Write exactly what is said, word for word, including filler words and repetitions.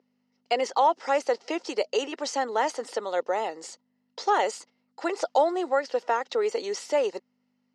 And is all priced at fifty to eighty percent less than similar brands. Plus, Quince only works with factories that use safe